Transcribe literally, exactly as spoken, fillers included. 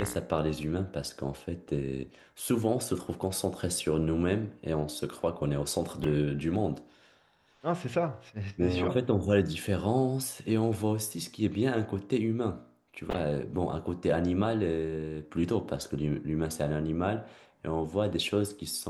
ça par les humains parce qu'en fait, euh, souvent on se trouve concentré sur nous-mêmes et on se croit qu'on est au centre de- du monde. Non, c'est ça, c'est c'est Mais en sûr. fait, on voit les différences et on voit aussi ce qui est bien un côté humain. Tu vois, euh, bon, un côté animal euh, plutôt parce que l'hu- l'humain c'est un animal et on voit des choses qui sont